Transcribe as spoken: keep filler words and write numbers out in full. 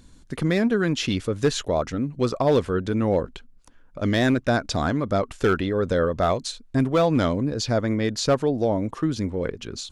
The commander-in-chief of this squadron was Oliver de Noort, a man at that time about thirty or thereabouts, and well known as having made several long cruising voyages.